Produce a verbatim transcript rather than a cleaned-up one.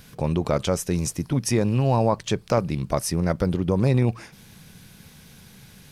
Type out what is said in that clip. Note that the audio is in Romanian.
conduc această instituție nu au acceptat din pasiunea pentru domeniu